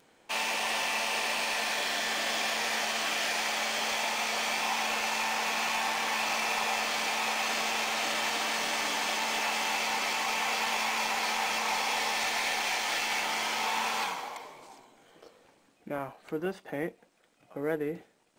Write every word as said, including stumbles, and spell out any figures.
Now for this paint, already